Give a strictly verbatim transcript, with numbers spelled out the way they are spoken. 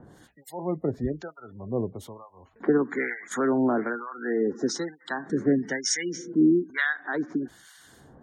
Informa el presidente Andrés Manuel López Obrador. Creo que fueron alrededor de sesenta, sesenta y seis y ya hay cinco.